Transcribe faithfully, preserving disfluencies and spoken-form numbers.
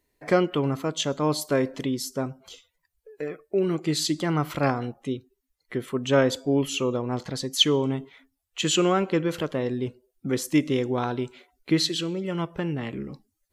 Accanto una faccia tosta e trista, eh, uno che si chiama Franti, che fu già espulso da un'altra sezione. Ci sono anche due fratelli, vestiti eguali, che si somigliano a pennello.